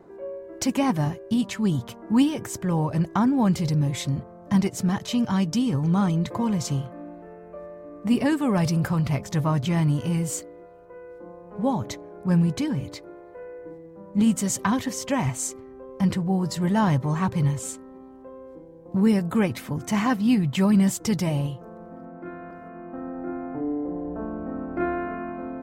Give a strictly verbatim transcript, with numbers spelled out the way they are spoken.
Together, each week, we explore an unwanted emotion and its matching ideal mind quality. The overriding context of our journey is, what, when we do it, leads us out of stress and towards reliable happiness. We're grateful to have you join us today.